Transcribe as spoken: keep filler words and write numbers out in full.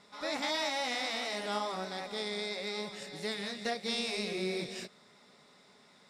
है रौनक जिंदगी।